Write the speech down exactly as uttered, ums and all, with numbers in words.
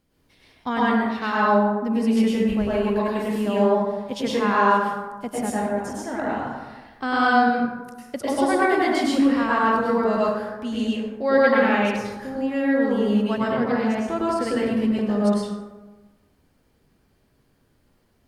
on how the music should be played, what kind of feel it should have, et cetera, et cetera. Um, it's also recommended to have your book be organized clearly, one organized book so that you can make the most